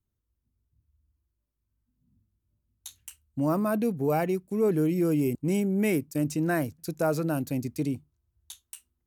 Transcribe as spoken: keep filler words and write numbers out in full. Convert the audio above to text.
Muhammadu Buhari kúrò lórí oyè ní May twenty-nine, two thousand twenty-three.